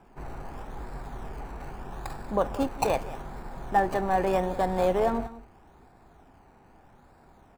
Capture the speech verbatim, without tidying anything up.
บทที่เจ็ดเราจะมาเรียนกันในเรื่อง